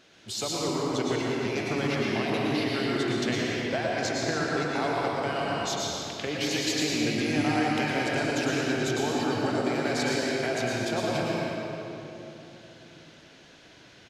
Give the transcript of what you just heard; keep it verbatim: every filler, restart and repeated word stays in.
Some of the rooms in which the information mining machinery was contained, that is apparently out of bounds. Page sixteen, the D N I has demonstrated the disclosure of whether the N S A has an intelligence